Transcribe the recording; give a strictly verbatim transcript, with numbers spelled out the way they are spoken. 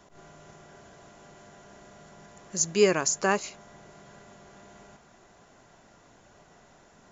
сбер оставь